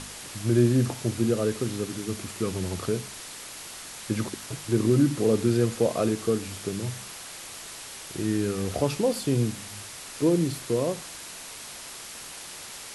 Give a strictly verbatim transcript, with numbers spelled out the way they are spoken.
Je mets les livres qu'on devait lire à l'école, je les avais déjà tous lus avant de rentrer. Et du coup, je l'ai relu pour la deuxième fois à l'école, justement. Et euh, franchement, c'est une bonne histoire.